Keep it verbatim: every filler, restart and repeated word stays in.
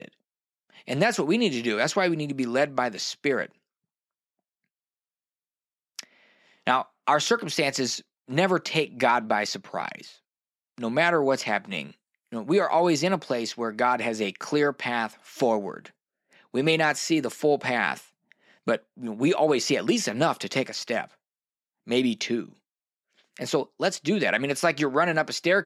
And that's what we need to do. That's why we need to be led by the Spirit. Now, our circumstances never take God by surprise. No matter what's happening, you know, we are always in a place where God has a clear path forward. We may not see the full path, but you know, we always see at least enough to take a step, maybe two. And so let's do that. I mean, it's like you're running up a staircase.